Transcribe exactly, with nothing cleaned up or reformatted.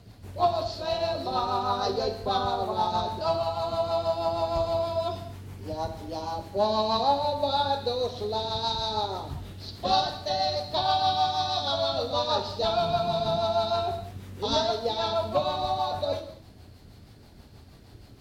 посилають поводу, як я поводу шла, спотикалася, а я воду